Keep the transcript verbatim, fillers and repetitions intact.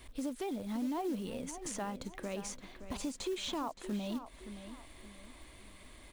He's a villain, I know he is, asserted Grace, but he's too sharp for me.